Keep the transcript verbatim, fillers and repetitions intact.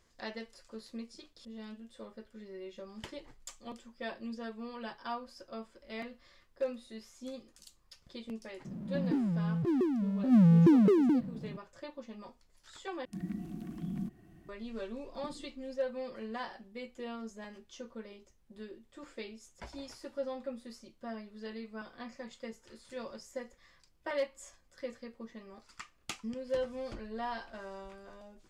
Adepte Cosmétiques. J'ai un doute sur le fait que je les ai déjà montés. En tout cas, nous avons la House of Elle comme ceci, qui est une palette de neuf fards. Donc voilà, une que vous allez voir très prochainement sur ma chaîne. Voilà, walou. Ensuite, nous avons la Better Than Chocolate de Too Faced qui se présente comme ceci. Pareil, vous allez voir un crash test sur cette palette très très prochainement. Nous avons la euh,